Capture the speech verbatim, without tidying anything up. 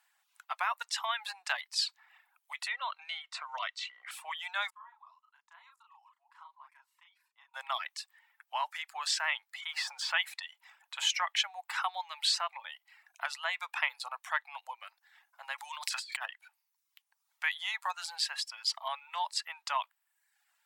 About the times and dates, we do not need to write to you, for you know very well that the day of the Lord will come like a thief in the night. While people are saying peace and safety, destruction will come on them suddenly, as labour pains on a pregnant woman, and they will not escape. But you, brothers and sisters, are not in darkness.